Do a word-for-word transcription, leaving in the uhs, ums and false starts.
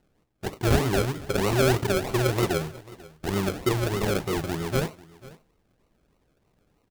Actualment treballa en la creació de vídeos, en una firma de nou ordinador.